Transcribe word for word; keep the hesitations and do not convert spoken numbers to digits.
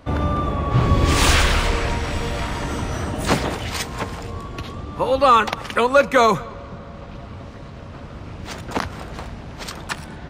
Hold on, don't let go.